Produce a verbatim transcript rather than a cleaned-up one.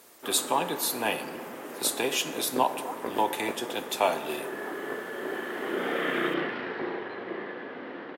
Despite its name, the station is not located entirely